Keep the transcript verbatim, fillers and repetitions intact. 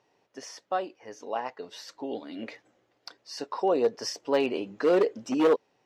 Despite his lack of schooling, Sequoyah displayed a good deal